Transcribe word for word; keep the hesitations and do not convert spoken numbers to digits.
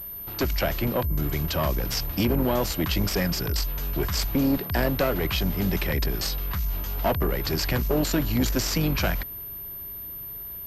tracking of moving targets, even while switching sensors, with speed and direction indicators. Operators can also use the scene tracker